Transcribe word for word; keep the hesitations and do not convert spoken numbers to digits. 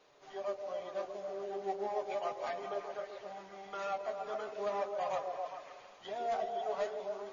كفرت بينكم وبعثرت علمت نفس ما قدمت وأخرت. يا أيها